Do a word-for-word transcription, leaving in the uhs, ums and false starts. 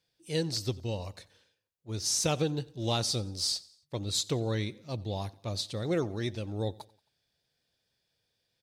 ends the book with seven lessons from the story of Blockbuster. I'm going to read them real quick.